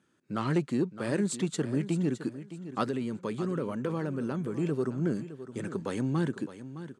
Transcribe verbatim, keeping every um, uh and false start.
நாளைக்கு parents teacher meeting இருக்கு. அதுல என் பையனோட வண்டவாளம் எல்லாம் வெளியில வரும்னு எனக்கு பயமா இருக்கு.